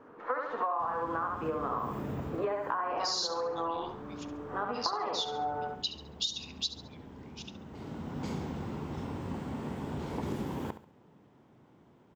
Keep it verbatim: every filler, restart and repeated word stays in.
First of all, I will not be alone. Yes, I am going home, and I'll be fine.